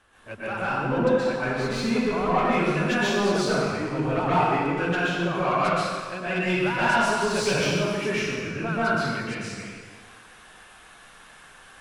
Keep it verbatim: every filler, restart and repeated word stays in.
At that moment, I perceived a party of the National Assembly who had rallied with the National Guards and a vast procession of fishermen advancing against me.